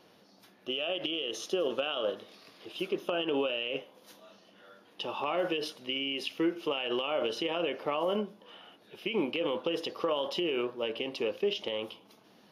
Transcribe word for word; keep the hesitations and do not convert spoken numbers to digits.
The idea is still valid. If you could find a way to harvest these fruit fly larvae, see how they're crawling? If you can give them a place to crawl to, like into a fish tank,